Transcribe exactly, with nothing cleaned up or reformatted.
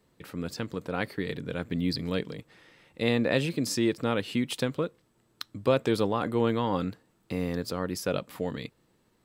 from the template that I created that I've been using lately. And as you can see, it's not a huge template, but there's a lot going on and it's already set up for me.